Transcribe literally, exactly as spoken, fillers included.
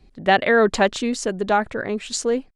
"Did that arrow touch you?" said the doctor anxiously.